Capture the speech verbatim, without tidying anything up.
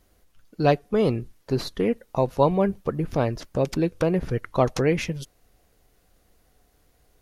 Like Maine, the state of Vermont defines public benefit corporations.